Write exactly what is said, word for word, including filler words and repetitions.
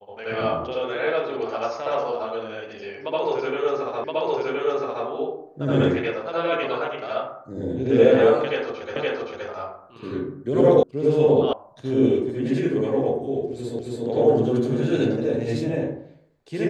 어, 내가 운전을 해가지고 다 같이 따라서 가면은 이제 음악도 들으면서 가- 음악도 들으면서 가고 그다음에 네. 되게 더 편하기도 하니까 네. 근데 그게 더 좋겠다. 그게 더 좋겠다. 그 여러 가지 그래서 그, 그 일주일도 여러 거 없고 그래서 그래서 너무 운전을 좀 해줘야 되는데 대신에 길에